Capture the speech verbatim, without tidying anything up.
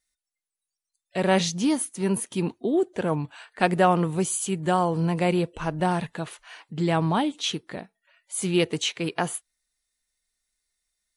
Рождественским утром, когда он восседал на горе подарков для мальчика, с веточкой